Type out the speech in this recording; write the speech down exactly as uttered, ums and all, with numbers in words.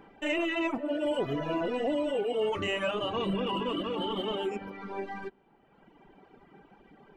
无量。